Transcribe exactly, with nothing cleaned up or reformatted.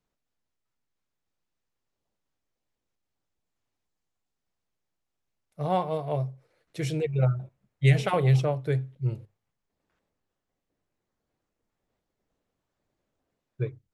哦哦哦，就是那个盐烧盐烧，对，嗯，对。